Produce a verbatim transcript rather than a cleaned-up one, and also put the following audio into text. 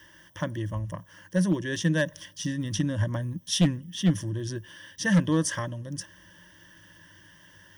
判别方法。但是我觉得现在其实年轻人还蛮幸幸福的，就是现在很多的茶农跟茶